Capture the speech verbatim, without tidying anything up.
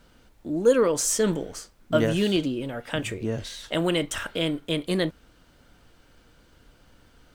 literal symbols of yes. unity in our country. Yes. And when it and, and in a